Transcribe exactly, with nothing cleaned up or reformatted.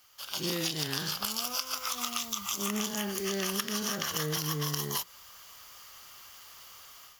いいね。こんな感じで面白かったですね。